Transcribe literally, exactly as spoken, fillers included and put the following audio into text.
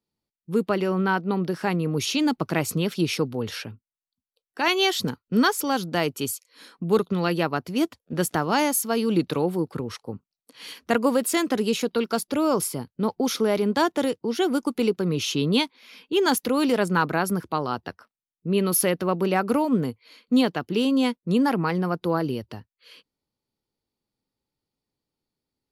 — выпалил на одном дыхании мужчина, покраснев еще больше. «Конечно, наслаждайтесь», — буркнула я в ответ, доставая свою литровую кружку. Торговый центр еще только строился, но ушлые арендаторы уже выкупили помещение и настроили разнообразных палаток. Минусы этого были огромны: ни отопления, ни нормального туалета.